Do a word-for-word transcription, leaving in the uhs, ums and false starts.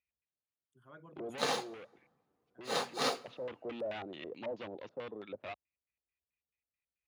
خلي بالك برضه الآثار وبرضه أيوه. الآثار كلّها يعني معظم الآثار اللي في